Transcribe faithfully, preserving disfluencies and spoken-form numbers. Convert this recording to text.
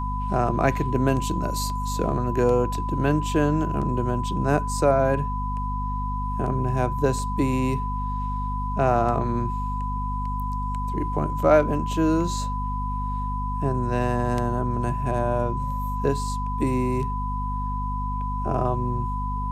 um, I can dimension this. So I'm going to go to dimension, and I'm going to dimension that side, and I'm going to have this be um, three point five inches, and then I'm going to have this be um,